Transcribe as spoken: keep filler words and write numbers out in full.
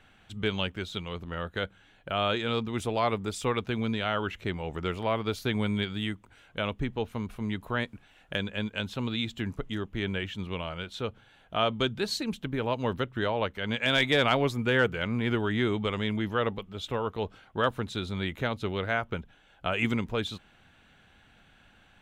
It's been like this in North America. Uh, you know, there was a lot of this sort of thing when the Irish came over. There's a lot of this thing when the, the you know people from, from Ukraine and, and, and some of the Eastern European nations went on it. So, uh, but this seems to be a lot more vitriolic. And and again, I wasn't there then, neither were you. But I mean, we've read about the historical references and the accounts of what happened, uh, even in places.